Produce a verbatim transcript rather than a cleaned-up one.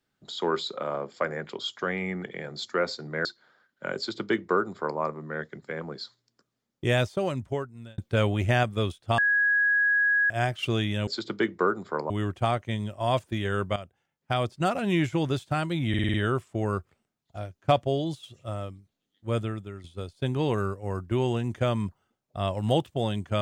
source of financial strain and stress in marriage. Uh, it's just a big burden for a lot of American families. Yeah, it's so important that uh, we have those topics. Actually, you know, it's just a big burden for a lot. We were talking off the air about how it's not unusual this time of year for uh, couples, um, whether there's a single or, or dual income uh, or multiple income,